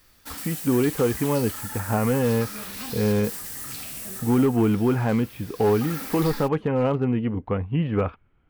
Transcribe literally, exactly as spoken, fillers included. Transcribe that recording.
توی دوره تاریخی ما داشتیم که همه گل و بلبل، همه چیز عالی، صلح و ثبات کنار هم زندگی بکنن، هیچ وقت